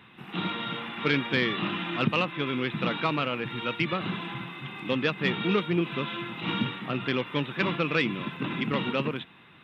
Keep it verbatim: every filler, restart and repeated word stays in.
frente al Palacio de nuestra Cámara Legislativa, donde hace unos minutos, ante los consejeros del reino y procuradores